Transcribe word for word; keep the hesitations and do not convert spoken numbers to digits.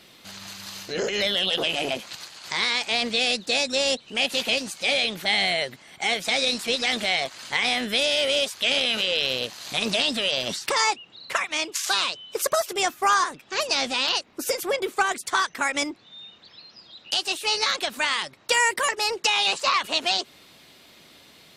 I am the deadly Mexican stirring frog of southern Sri Lanka. I am very scary and dangerous. Cut! Cartman! What? It's supposed to be a frog. I know that. Well, since when do frogs talk, Cartman? It's a Sri Lanka frog. Durr, Cartman! Dare yourself, hippie!